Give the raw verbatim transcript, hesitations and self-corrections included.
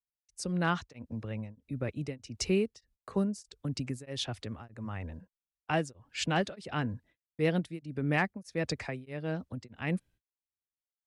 zum Nachdenken bringen über Identität, Kunst und die Gesellschaft im Allgemeinen. Also, schnallt euch an, während wir die bemerkenswerte Karriere und den Einfluss